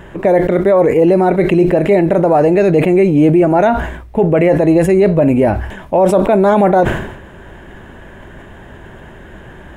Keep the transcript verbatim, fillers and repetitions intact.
Character पे और L M R पे क्लिक करके एंटर दबा देंगे तो देखेंगे ये भी हमारा खूब बढ़िया तरीके से ये बन गया। और सबका नाम हटा